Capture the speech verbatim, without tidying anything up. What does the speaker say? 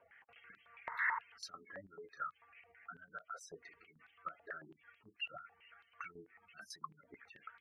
Sometime later, another asset again, but then ultra drew a similar picture.